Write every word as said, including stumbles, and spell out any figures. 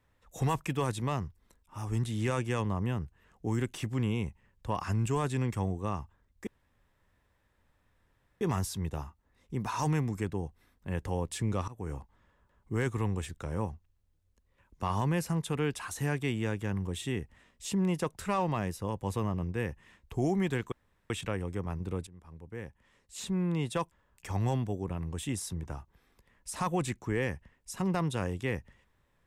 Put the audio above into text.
고맙기도 하지만 아, 왠지 이야기하고 나면 오히려 기분이 더 안 좋아지는 경우가 꽤, 꽤 많습니다. 이 마음의 무게도 더 증가하고요. 왜 그런 것일까요? 마음의 상처를 자세하게 이야기하는 것이 심리적 트라우마에서 벗어나는데 도움이 될 것이라 여겨 만들어진 방법에 심리적 경험 보고라는 것이 있습니다. 사고 직후에 상담자에게